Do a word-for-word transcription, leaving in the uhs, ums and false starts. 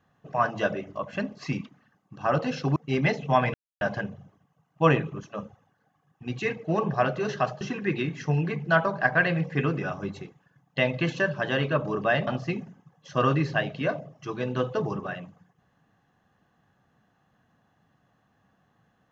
পাঞ্জাবে, option C. ভারতের সবুজ এম এস স্বামীনাথন। পরের প্রশ্ন, নিচের কোন ভারতীয় স্বাস্থ্যশিল্পীকে সঙ্গীত নাটক একাডেমি ফেলো দেওয়া হয়েছে? ট্যাঙ্কেশ্বর হাজারিকা বরবায়েন, মান সিং, সরোদি সাইকিয়া, যোগেন দত্ত বরবায়েন।